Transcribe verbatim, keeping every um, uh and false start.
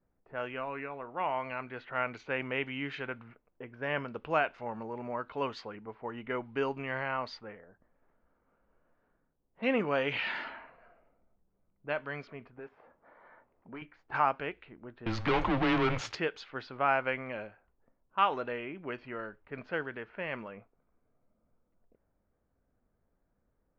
tell y'all y'all are wrong. I'm just trying to say maybe you should have examined the platform a little more closely before you go building your house there. Anyway, that brings me to this week's topic, which is Gilka Whelan's tips for surviving a holiday with your conservative family.